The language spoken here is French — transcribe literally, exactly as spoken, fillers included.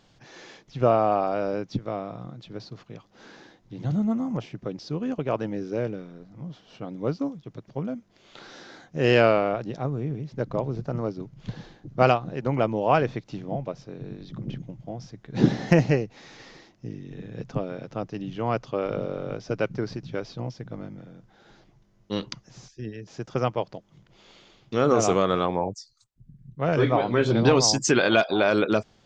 tu vas, tu vas, tu vas souffrir. Il dit, non, non, non, non, moi je suis pas une souris, regardez mes ailes, euh, moi, je suis un oiseau, il n'y a pas de problème. Et euh, elle dit, ah oui, oui, d'accord, vous êtes un oiseau. Voilà, et donc la morale, effectivement, bah, c'est, comme tu comprends, c'est que et être, être intelligent, être, euh, s'adapter aux situations, c'est quand même, euh, Mm. c'est c'est très important. Ouais, non, c'est Voilà. vrai, elle a l'air marrante. Ouais, C'est elle est vrai que moi, marrante, moi, elle j'aime est bien vraiment aussi, tu marrante. sais, la, la, la, la